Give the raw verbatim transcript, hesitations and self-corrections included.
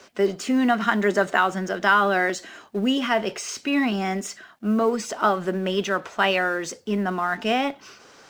the tune of hundreds of thousands of dollars, we have experienced most of the major players in the market